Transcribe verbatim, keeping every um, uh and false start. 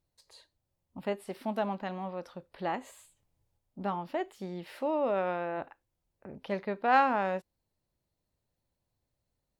en fait c'est fondamentalement votre place, ben en fait il faut euh, quelque part euh,